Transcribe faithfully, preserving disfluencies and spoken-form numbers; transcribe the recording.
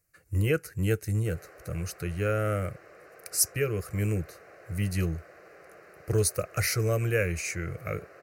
Нет, нет и нет, потому что я с первых минут видел просто ошеломляющую